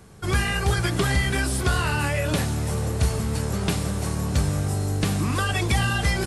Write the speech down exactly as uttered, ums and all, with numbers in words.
Man with the greatest smile.